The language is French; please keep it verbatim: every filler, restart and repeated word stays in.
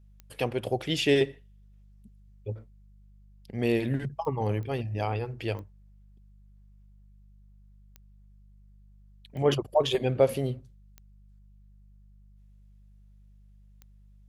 truc un peu trop cliché. Mais Lupin, non, Lupin, il n'y a rien de pire. Moi, je crois que j'ai même pas fini.